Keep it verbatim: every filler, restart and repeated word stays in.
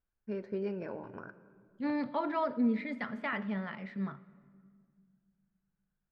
可以推荐给我吗？嗯，欧洲你是想夏天来是吗？